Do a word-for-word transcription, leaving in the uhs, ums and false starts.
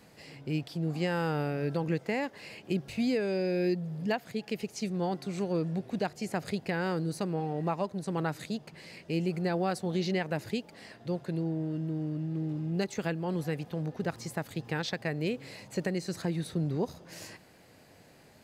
et qui nous vient euh, d'Angleterre. Et puis euh, l'Afrique, effectivement, toujours euh, beaucoup d'artistes africains. Nous sommes en, au Maroc, nous sommes en Afrique et les Gnawa sont originaires d'Afrique. Donc nous, nous, nous, naturellement, nous invitons beaucoup d'artistes africains chaque année. Cette année, ce sera Youssou N'Dour.